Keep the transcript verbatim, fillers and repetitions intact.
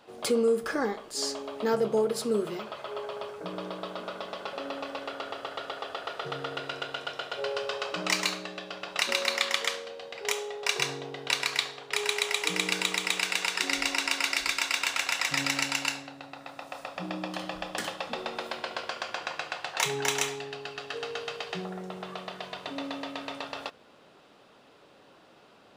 to move currents. Now the boat is moving.